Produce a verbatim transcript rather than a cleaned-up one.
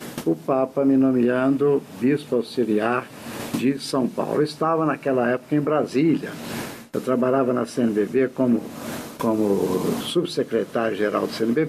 o Papa me nomeando bispo auxiliar de São Paulo. Eu estava naquela época em Brasília. Eu trabalhava na C N B B como, como subsecretário-geral do C N B B.